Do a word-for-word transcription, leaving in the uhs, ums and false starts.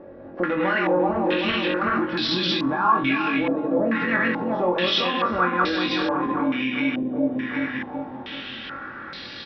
For the money or one of the which is losing value. So, so